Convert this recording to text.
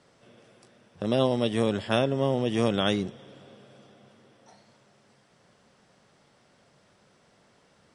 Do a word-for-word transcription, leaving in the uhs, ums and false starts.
فما هو مجهول الحال وما هو مجهول العين؟